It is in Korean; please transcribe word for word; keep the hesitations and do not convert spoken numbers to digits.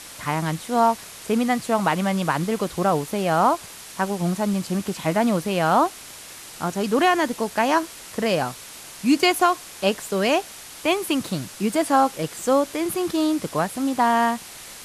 다양한 추억, 재미난 추억 많이 많이 만들고 돌아오세요. 사구공사님 재밌게 잘 다녀오세요. 어, 저희 노래 하나 듣고 올까요? 그래요. 유재석 엑소의 댄싱 킹. 유재석 엑소 댄싱 킹 듣고 왔습니다.